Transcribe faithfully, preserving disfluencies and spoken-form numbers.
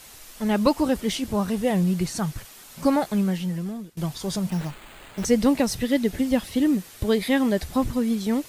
On a beaucoup réfléchi pour arriver à une idée simple. Comment on imagine le monde dans soixante-quinze ans? On s'est donc inspiré de plusieurs films pour écrire notre propre vision